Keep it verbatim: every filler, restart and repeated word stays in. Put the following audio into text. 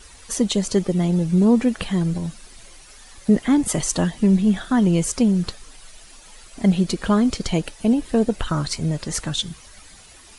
suggested the name of Mildred Campbell, an ancestor whom he highly esteemed, and he declined to take any further part in the discussion.